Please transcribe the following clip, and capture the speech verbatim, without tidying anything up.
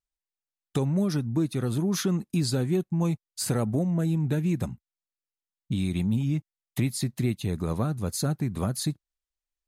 то может быть разрушен и завет мой с рабом моим Давидом». Иеремии, тридцать третья глава, двадцатый, двадцать